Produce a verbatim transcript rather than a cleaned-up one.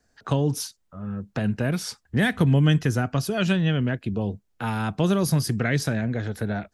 Colts uh, Panthers. V nejakom momente zápasu, ja že neviem, aký bol. A pozrel som si Brycea Younga, že teda